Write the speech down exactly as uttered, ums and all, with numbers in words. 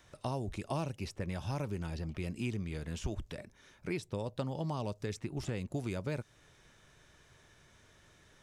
auki arkisten ja harvinaisempien ilmiöiden suhteen. Risto on ottanut oma-aloitteisesti usein kuvia verkkoon.